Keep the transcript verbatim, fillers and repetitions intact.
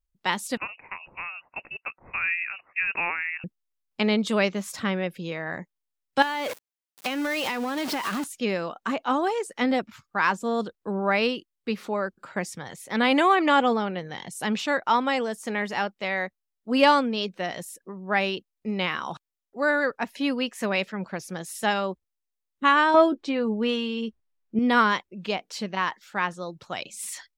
best of and enjoy this time of year. But Anne-Marie, I wanted to ask you, I always end up frazzled right before Christmas. And I know I'm not alone in this. I'm sure all my listeners out there, we all need this right now. We're a few weeks away from Christmas. So how do we not get to that frazzled place?